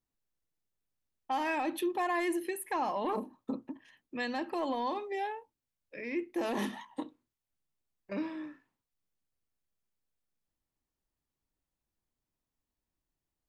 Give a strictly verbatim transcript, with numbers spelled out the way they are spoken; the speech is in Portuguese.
Ah, ótimo paraíso fiscal. Mas na Colômbia, eita.